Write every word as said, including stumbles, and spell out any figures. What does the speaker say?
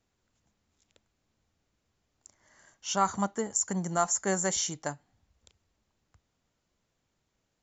шахматы скандинавская защита